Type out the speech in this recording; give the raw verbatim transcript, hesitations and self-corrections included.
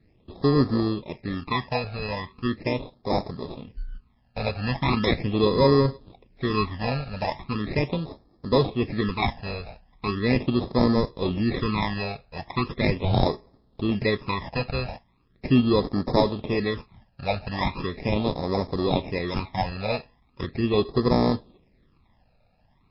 Clearview at the Gateway Hero three plus door condition. And if you missed my unboxing video earlier, here it is again in about twenty seconds. And basically if you're going to back here, a warranty disclaimer, a user manual, a quick start guide, three GoPro stickers, two U S B charging cables, one for the actual camera and one for the actual lifetime remote. But do those put it on.